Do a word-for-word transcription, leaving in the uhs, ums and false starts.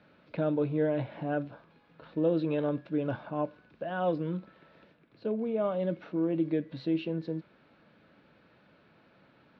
combo here I have closing in on three and a half thousand. So we are in a pretty good position since